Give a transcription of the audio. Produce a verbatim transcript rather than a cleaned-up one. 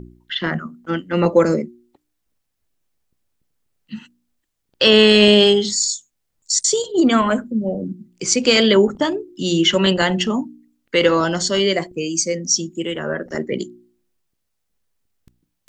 ya no, no, no me acuerdo bien. Eh, s- sí y no, es como, sé que a él le gustan y yo me engancho, pero no soy de las que dicen, sí, quiero ir a ver tal peli.